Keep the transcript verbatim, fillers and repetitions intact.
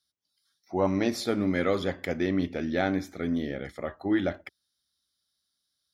Fu ammesso a numerose accademie italiane e straniere, fra cui l'Accademia